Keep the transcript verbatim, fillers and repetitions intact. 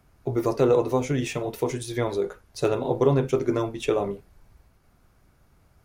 "Obywatele odważyli się utworzyć związek, celem obrony przed gnębicielami."